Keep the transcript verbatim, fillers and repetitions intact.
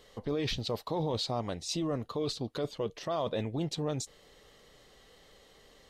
Populations of coho salmon, sea-run coastal cutthroat trout, and winter-run